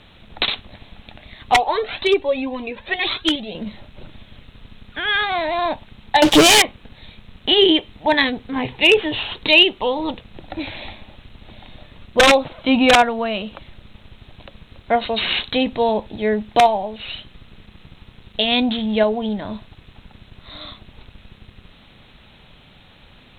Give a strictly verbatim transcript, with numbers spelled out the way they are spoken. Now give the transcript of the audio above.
I'll unstaple you when you finish eating. I can't eat when I'm, my face is stapled. Well, figure out a way. Or else I'll staple your balls. And your wiener.